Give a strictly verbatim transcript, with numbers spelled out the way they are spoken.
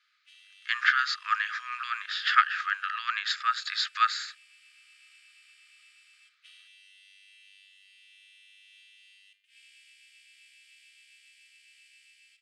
Interest on a home loan is charged when the loan is first disbursed.